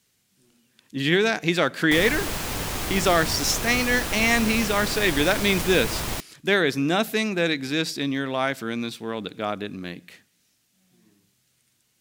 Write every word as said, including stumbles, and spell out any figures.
Did you hear that? He's our creator, he's our sustainer, and he's our savior. That means this: there is nothing that exists in your life or in this world that God didn't make.